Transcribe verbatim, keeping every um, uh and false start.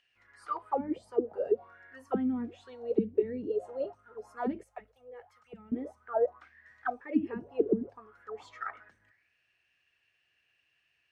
So far, so good. This vinyl actually weighted very easily. I was not expecting that, to be honest, but I'm pretty happy it worked on the first try.